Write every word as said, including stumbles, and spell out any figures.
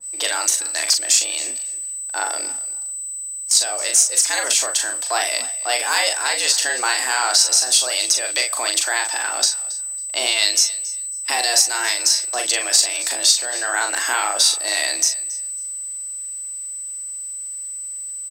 get onto the next machine. Um, so it's it's kind of a short-term play. Like, I, I just turned my house essentially into a Bitcoin trap house, and had S nines, like Jim was saying, kind of strewn around the house, and